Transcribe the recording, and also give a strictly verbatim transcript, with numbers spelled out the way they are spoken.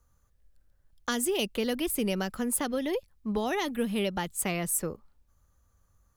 আজি একেলগে চিনেমাখন চাবলৈ বৰ আগ্ৰহেৰে বাট চাই আছোঁ।